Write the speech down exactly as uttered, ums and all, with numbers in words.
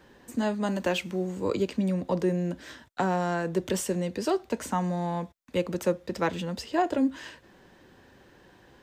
В мене теж був як мінімум один е, депресивний епізод, так само, якби це підтверджено психіатром.